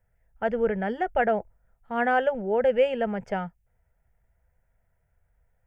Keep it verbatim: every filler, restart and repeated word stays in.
அது ஒரு நல்ல படம், ஆனாலும் ஓடவே இல்ல மச்சான்.